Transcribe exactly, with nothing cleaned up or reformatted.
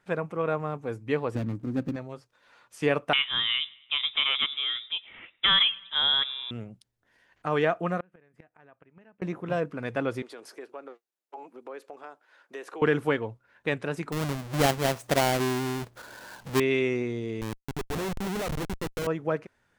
Era un programa pues viejo, o sea, nosotros ya tenemos cierta... Mm. Había una referencia a la primera película del planeta Los Simpsons, que es cuando Bob Esponja descubre el fuego, que entra así como en un viaje astral de... una película muy todo igual que